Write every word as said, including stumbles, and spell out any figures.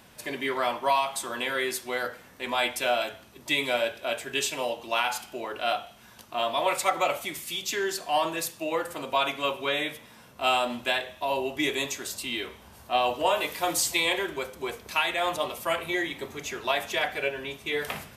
It's going to be around rocks or in areas where they might uh, ding a, a traditional glassed board up. Um, I want to talk about a few features on this board from the Body Glove Wave um, that oh, will be of interest to you. Uh, one, it comes standard with, with tie downs on the front here. You can put your life jacket underneath here.